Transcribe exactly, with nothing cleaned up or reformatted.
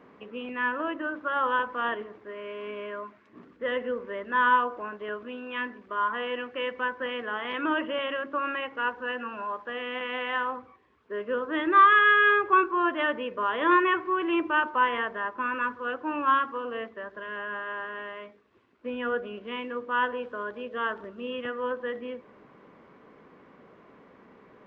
e que na luz do sol apareceu. Seu Juvenal, quando eu vinha de Barreiro, que passei lá em Mogeiro, tomei café num hotel. Seu Juvenal, quando eu de Baiana, eu fui limpar a paia da cana, foi com a polícia atrás. Senhor de engenho, paletó de Casimira, você disse